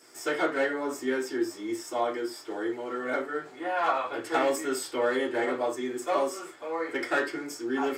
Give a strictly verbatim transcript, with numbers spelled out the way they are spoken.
It's like how Dragon Ball Z has your Z Saga story mode or whatever. Yeah. It tells the story of Dragon Ball Z. This tells the, story. the cartoons relive